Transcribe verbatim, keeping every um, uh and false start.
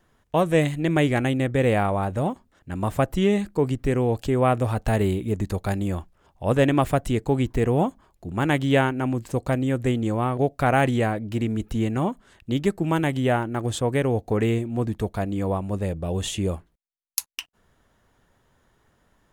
Othe nĩ maiganaine mbere ya watho na mabatie kũgitĩrwo kĩwatho hatarĩ gĩthutũkanio. Othe nĩ mabatie kũgitĩrwo kumanagia na mũthutũkanio thĩinĩ wa gũkararia ngirimiti ĩno, ningĩ kumanagia na gũcogerwo kũrĩ mũthutũkanio wa mũthemba ũcio.